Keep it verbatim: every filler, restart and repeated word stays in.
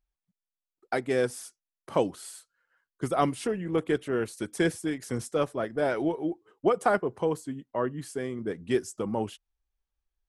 I guess, posts? Because I'm sure you look at your statistics and stuff like that. What, what type of posts are you, are you saying that gets the most?